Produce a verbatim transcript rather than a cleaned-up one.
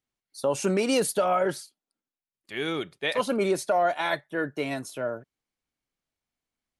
Social media stars. Dude. They- Social media star, actor, dancer.